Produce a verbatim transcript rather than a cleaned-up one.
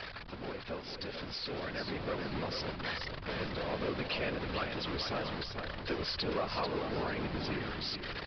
The boy felt stiff and sore in every bone and muscle, and although the cannon blankets were silent, there was still a hollow roaring in his ears.